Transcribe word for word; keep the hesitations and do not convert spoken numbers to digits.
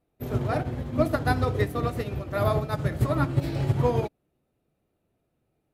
lugar, constatando que solo se encontraba una persona con